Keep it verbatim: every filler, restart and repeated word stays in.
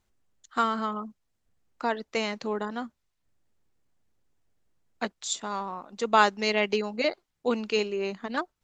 हाँ हाँ, करते हैं थोड़ा ना। अच्छा, जो बाद में रेडी होंगे उनके लिए है ना।